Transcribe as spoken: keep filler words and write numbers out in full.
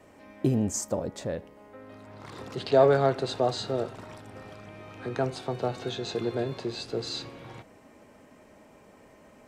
ins Deutsche? Ich glaube halt, dass Wasser ein ganz fantastisches Element ist, das